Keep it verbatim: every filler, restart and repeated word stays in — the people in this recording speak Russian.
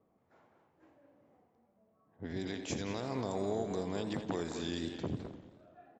величина налога на депозит